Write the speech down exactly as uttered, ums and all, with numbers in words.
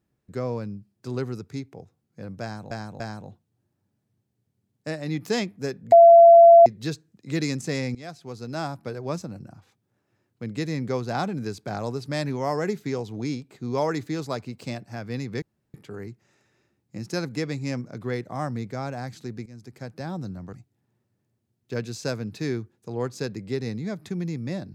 go and deliver the people in a battle, battle, battle. And, and you'd think that just Gideon saying yes was enough, but it wasn't enough. When Gideon goes out into this battle, this man who already feels weak, who already feels like he can't have any victory, instead of giving him a great army, God actually begins to cut down the number. Judges seven two, the Lord said to Gideon, "You have too many men.